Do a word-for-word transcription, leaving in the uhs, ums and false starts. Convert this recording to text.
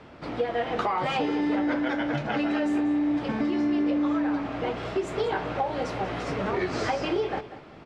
together and play together. Because it gives me the honor, like he's there always for us, you know. Yes. I believe it.